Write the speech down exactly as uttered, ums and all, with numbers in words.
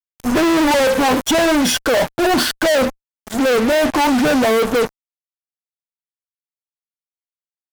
Była to ciężka puszka zielonego żelaza.